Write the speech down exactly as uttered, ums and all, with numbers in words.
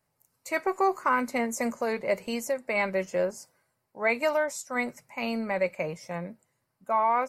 Typical contents include adhesive bandages, regular strength pain medication, gauze,